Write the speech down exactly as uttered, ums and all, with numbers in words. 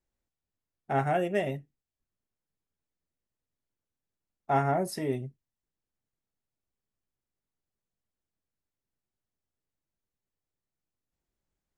Ajá, dime. Ajá, sí.